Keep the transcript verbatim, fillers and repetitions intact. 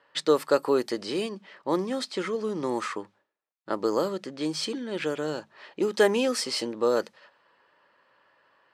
что в какой-то день он нес тяжелую ношу, а была в этот день сильная жара, и утомился Синдбад.